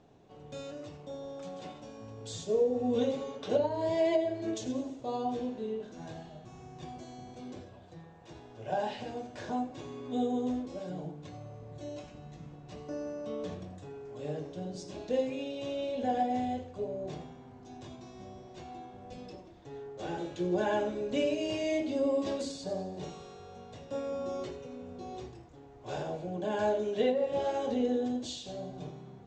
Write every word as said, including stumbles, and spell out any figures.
So inclined to fall behind, but I have come around. Where does the daylight go? Why do I need you so? Why won't I let it show?